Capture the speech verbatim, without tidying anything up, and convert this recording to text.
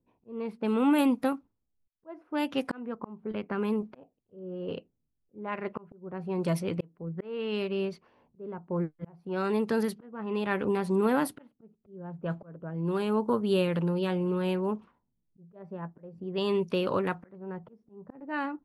En este momento, pues fue que cambió completamente eh, la reconfiguración ya sea de poderes, de la población, entonces pues va a generar unas nuevas perspectivas de acuerdo al nuevo gobierno y al nuevo, ya sea presidente o la persona que esté encargada.